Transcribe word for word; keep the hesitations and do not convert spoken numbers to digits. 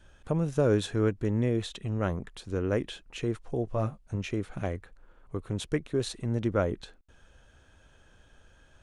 Some of those who had been nearest in rank to the late Chief Pauper and Chief Hag were conspicuous in the debate.